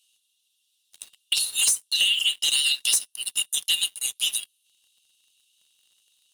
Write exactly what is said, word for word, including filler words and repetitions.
El juez la ha reiterado en que se puede y tiene prohibido